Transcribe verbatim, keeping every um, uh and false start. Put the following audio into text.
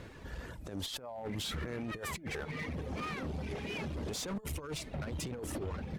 themselves and their future. December first, nineteen oh four.